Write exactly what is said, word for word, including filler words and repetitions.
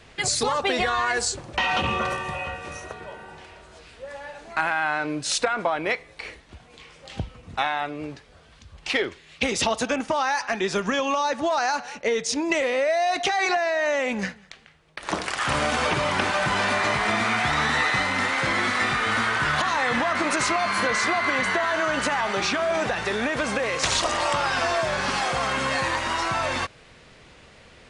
Sloppy, guys. And stand by, Nick. And cue. He's hotter than fire and is a real live wire. It's Nick Kaling. Hi, and welcome to Slops, the sloppiest diner in town, the show that delivers this.